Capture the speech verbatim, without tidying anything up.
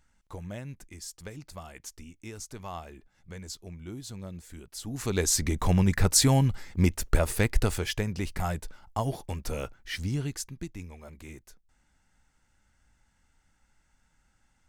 Comment ist weltweit die erste Wahl, wenn es um Lösungen für zuverlässige Kommunikation mit perfekter Verständlichkeit auch unter schwierigsten Bedingungen geht.